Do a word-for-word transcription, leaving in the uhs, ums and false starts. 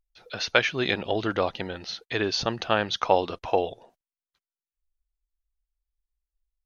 Especially in older documents, it is sometimes called a poll.